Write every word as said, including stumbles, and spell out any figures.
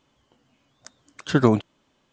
这种